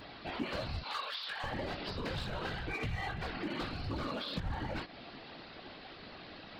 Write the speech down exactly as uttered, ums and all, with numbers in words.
Слушай, слушай, слушай.